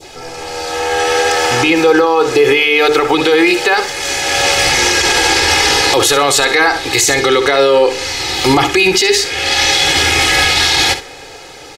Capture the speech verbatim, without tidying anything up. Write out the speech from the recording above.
Viéndolo desde otro punto de vista, observamos acá que se han colocado más pinches.